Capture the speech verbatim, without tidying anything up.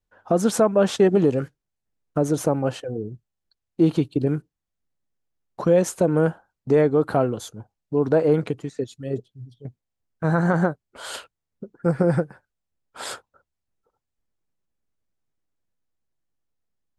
Hazırsan başlayabilirim. Hazırsan başlayabilirim. İlk ikilim Cuesta mı? Diego Carlos mu? Burada en kötüyü seçmeye çalışıyorum.